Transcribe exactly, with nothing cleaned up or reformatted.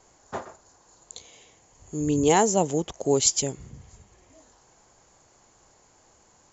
меня зовут костя